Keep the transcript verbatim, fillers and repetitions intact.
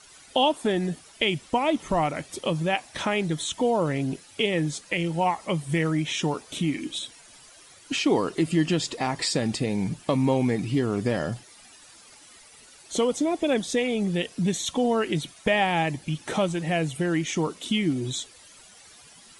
Often, a byproduct of that kind of scoring is a lot of very short cues. Sure, if you're just accenting a moment here or there. So it's not that I'm saying that the score is bad because it has very short cues.